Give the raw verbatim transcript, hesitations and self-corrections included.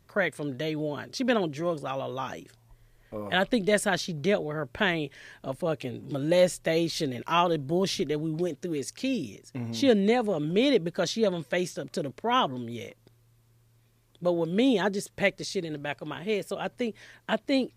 crack from day one. She been on drugs all her life. Uh, and I think that's how she dealt with her pain of fucking molestation and all the bullshit that we went through as kids. Mm-hmm. She'll never admit it because she haven't faced up to the problem yet. But with me, I just packed the shit in the back of my head. So I think I think